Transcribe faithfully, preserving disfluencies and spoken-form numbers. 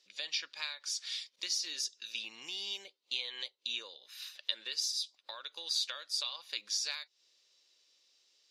adventure packs. This is the Nin in Eolf, and this article starts off exact